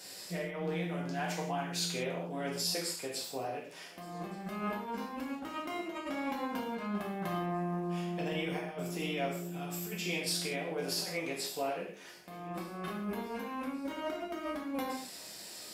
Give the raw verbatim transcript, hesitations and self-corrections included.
Aeolian or the natural minor scale, where the sixth gets flatted. And then you have the uh, uh, Phrygian scale, where the second gets flatted.